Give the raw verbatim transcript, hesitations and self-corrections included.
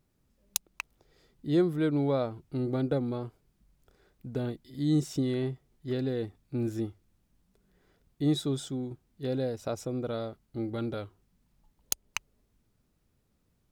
Iyem vɛ nu waa mgbandam ma dan insiɛ yɛlɛ nzi insoso yɛlɛ sasa ndrara mgbanda.